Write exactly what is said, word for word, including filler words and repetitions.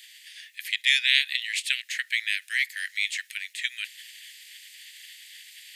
If you do that and you're still tripping that breaker, it means you're putting too much